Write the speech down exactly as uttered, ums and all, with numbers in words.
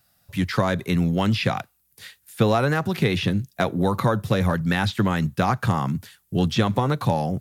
your tribe in one shot. Fill out an application at work hard play hard mastermind dot com. We'll jump on a call